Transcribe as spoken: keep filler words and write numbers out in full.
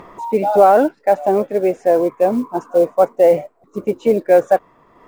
spiritual ca să nu trebuie să uităm. Asta e foarte dificil, că s-a